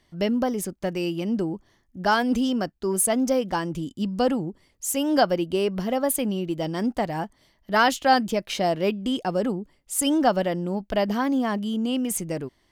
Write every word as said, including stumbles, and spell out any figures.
ಬೆಂಬಲಿಸುತ್ತದೆ ಎಂದು ಗಾಂಧಿ ಮತ್ತು ಸಂಜಯ್ ಗಾಂಧಿ ಇಬ್ಬರೂ ಸಿಂಗ್ ಅವರಿಗೆ ಭರವಸೆ ನೀಡಿದ ನಂತರ, ರಾಷ್ಟ್ರಾಧ್ಯಕ್ಷ ರೆಡ್ಡಿ ಅವರು ಸಿಂಗ್ ಅವರನ್ನು ಪ್ರಧಾನಿಯಾಗಿ ನೇಮಿಸಿದರು.